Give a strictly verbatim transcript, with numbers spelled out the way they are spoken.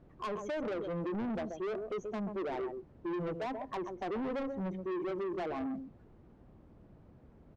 El seu règim d'inundació és temporal, limitat als períodes més plujosos de l'any.